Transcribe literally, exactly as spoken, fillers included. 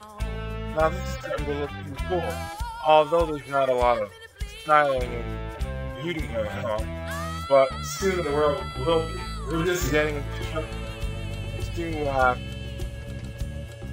Now this is going to go looking cool. Although there's not a lot of styling and beauty going on, but soon the world will be. We're just getting into to uh,